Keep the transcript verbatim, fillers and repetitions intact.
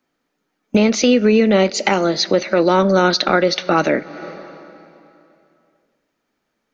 Nancy reunites Alice with her long-lost artist father.